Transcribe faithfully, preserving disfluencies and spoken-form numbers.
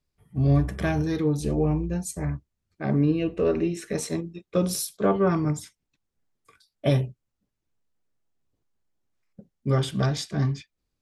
Muito prazeroso, eu amo dançar. A mim, eu tô ali esquecendo de todos os problemas. É, gosto bastante.